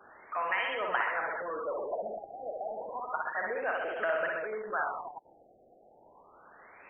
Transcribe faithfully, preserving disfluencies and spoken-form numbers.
Còn nếu như bạn là một người đủ tỉnh, bạn sẽ biết là cuộc đời bình yên và